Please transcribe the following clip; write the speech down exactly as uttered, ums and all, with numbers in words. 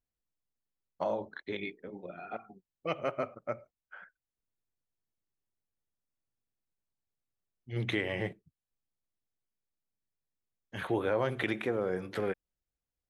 Ok, wow. Que jugaban cricket adentro.